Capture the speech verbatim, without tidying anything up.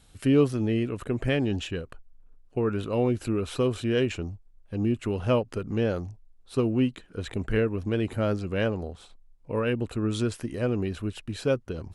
feels the need of companionship, for it is only through association and mutual help that men, so weak as compared with many kinds of animals, are able to resist the enemies which beset them.